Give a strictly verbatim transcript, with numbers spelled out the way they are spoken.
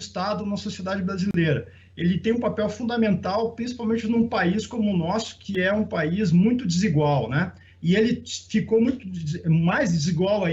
Estado na sociedade brasileira. Ele tem um papel fundamental, principalmente num país como o nosso, que é um país muito desigual, né? E ele ficou muito mais desigual ainda